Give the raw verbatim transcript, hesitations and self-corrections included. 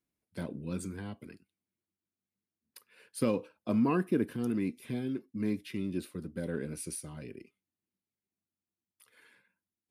That wasn't happening. So a market economy can make changes for the better in a society.